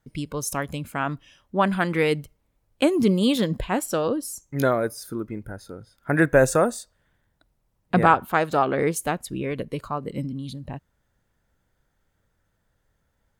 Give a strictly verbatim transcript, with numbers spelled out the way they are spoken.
people starting from one hundred Indonesian pesos. No, it's Philippine pesos. one hundred pesos? About yeah. five dollars. That's weird that they called it Indonesian peso.